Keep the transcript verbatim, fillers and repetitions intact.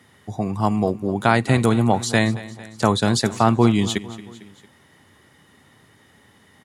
紅磡蕪湖街聽到音樂聲，就想食返杯軟雪